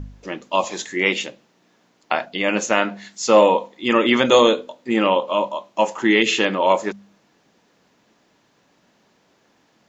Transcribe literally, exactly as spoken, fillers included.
of His creation. Uh, you understand? So, you know, even though, you know, of, of creation or of His